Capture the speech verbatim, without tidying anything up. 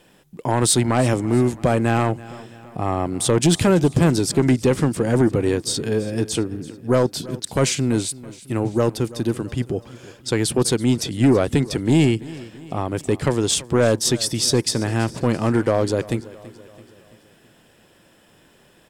honestly might have moved by now. Um, so it just kind of depends. It's going to be different for everybody. It's it's a relative. Its question is, you know, relative to different people. So I guess what's it mean to you? I think to me, um, if they cover the spread, sixty-six and a half point underdogs, I think